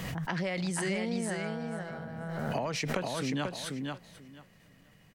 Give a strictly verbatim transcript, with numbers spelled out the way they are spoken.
à réaliser, à réaliser euh... Oh, j'ai pas de oh, souvenir. Pas de souvenir.